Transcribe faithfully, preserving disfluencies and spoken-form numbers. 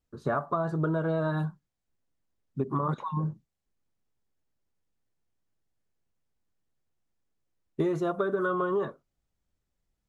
Siapa sebenarnya Big Mouse? Iya, siapa itu namanya?